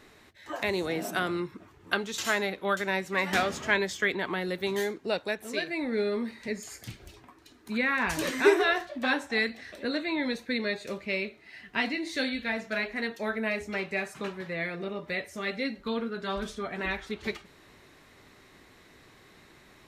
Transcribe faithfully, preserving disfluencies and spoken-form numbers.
Anyways, um, I'm just trying to organize my house, trying to straighten up my living room. Look, let's see. The living room is, yeah, uh-huh, busted. The living room is pretty much okay. I didn't show you guys, but I kind of organized my desk over there a little bit. So I did go to the dollar store and I actually picked